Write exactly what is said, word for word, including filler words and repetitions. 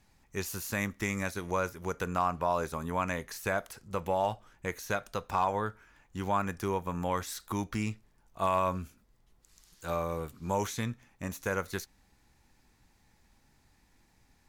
It's the same thing as it was with the non-volley zone. You want to accept the ball, accept the power. You want to do of a more scoopy um, uh, motion instead of just